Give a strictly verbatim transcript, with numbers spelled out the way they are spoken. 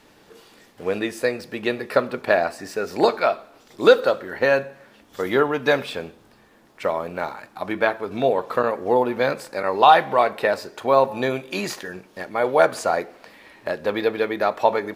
And when these things begin to come to pass, he says, look up, lift up your head, for your redemption drawing nigh. I'll be back with more current world events and our live broadcast at twelve noon Eastern at my website at w w w dot paul begley